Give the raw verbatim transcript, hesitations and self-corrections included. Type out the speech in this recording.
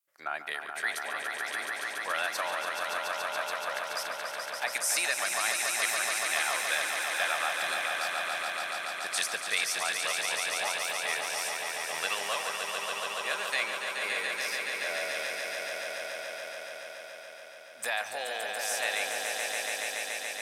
nine-day retreats where that's all I practice. I can see that my mind is different now that, that I'm not doing that. It's just the baseline level is a little lower. The other thing is uh, that whole setting